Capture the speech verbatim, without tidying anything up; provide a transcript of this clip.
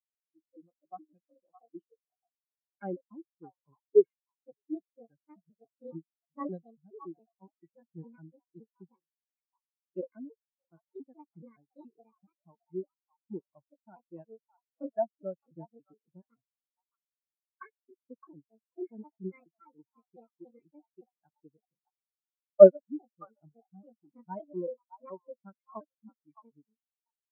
Ein Ausdruck ist mit Handel ausgezeichnet an das Der alles, was international verkauft wird, muss auch bezahlt werden. Und das läuft in der Regel über achtzig Prozent internationalen Zahlungsverkehrs wird in der Schrift abgewickelt. Europäische und amerikanische Preise auf Verkauf ausschließlich.